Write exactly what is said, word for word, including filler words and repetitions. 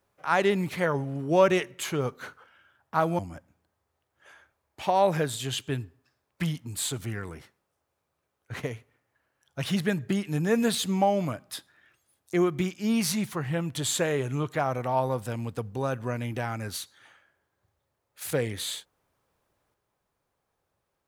I didn't care what it took. I want it. Paul has just been beaten severely. Okay? Like he's been beaten. And in this moment, it would be easy for him to say and look out at all of them with the blood running down his face.